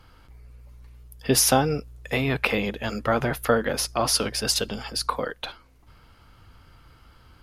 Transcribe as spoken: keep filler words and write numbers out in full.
His son Eochaid and brother Fergus also existed in his court.